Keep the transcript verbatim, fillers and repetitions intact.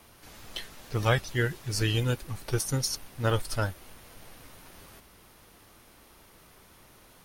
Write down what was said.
The light year is a unit of distance, not of time.